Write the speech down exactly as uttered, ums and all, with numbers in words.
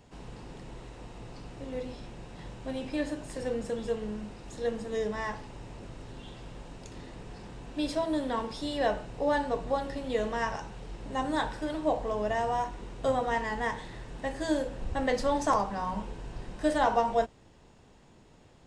ดูดิวันนี้พี่รู้สึกซึมซึมซึมสลืมสลือมากมีช่วงหนึ่งน้องพี่แบบอ้วนแบบอ้วนขึ้นเยอะมากอะน้ำหนักขึ้นหกโลได้ว่าเออประมาณนั้นอะแล้วคือมันเป็นช่วงสอบน้องคือสำหรับบางคน